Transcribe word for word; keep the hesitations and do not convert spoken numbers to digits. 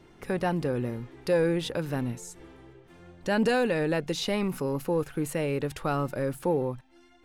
Co-Dandolo, Doge of Venice. Dandolo led the shameful Fourth Crusade of twelve oh four,